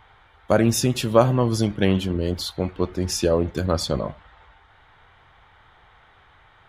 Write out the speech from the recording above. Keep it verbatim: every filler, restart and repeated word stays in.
para incentivar novos empreendimentos com potencial internacional.